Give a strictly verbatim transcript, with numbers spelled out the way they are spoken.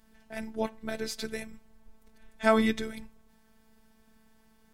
and what matters to them. How are you doing?